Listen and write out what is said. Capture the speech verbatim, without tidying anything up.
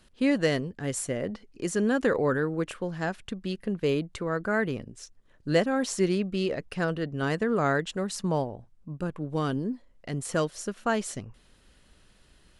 Here, then, I said, is another order which will have to be conveyed to our guardians. Let our city be accounted neither large nor small, but one and self-sufficing.